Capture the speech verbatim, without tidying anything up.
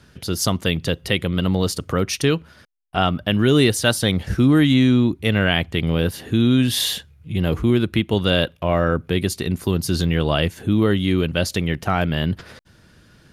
is something to take a minimalist approach to, um, and really assessing who are you interacting with, who's, you know, who are the people that are biggest influences in your life, who are you investing your time in,